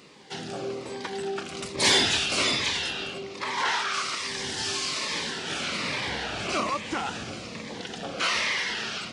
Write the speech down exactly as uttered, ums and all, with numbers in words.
あった。